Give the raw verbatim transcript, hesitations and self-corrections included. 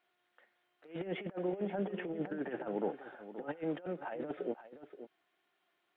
베이징시 당국은 현지 주민들을 대상으로 여행 전 바이러스